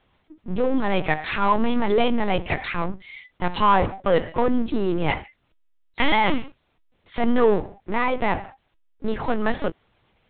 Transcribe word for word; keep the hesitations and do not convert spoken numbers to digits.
ยุ่งอะไรกับเขาไม่มาเล่นอะไรกับเขาแต่พอเปิดก้นทีเนี่ยอ่ะสนุกได้แบบมีคนมาสน